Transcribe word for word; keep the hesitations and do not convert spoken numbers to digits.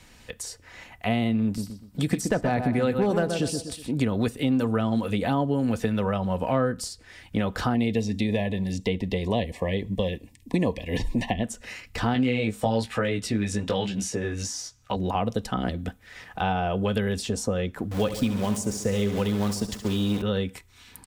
And you could step back and be like, well, that's just, you know, within the realm of the album, within the realm of arts. You know, Kanye doesn't do that in his day-to-day life, right? But we know better than that. Kanye falls prey to his indulgences a lot of the time, uh, whether it's just like what he wants to say, what he wants to tweet, like